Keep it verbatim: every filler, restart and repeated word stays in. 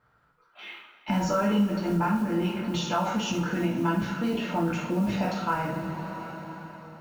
Er soll den mit dem Bann belegten staufischen König Manfred vom Thron vertreiben.